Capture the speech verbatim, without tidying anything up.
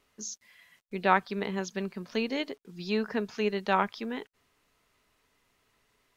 Your document has been completed. View completed document.